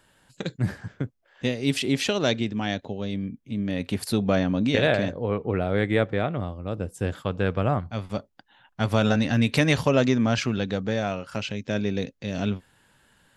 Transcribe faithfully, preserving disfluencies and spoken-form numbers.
אי אפשר להגיד מה היה קורה אם קיפצו היה מגיע. תראה, אולי הוא יגיע בינואר, לא יודע, צריך עוד בלם. אבל אני כן יכול להגיד משהו לגבי הערכה שהייתה לי על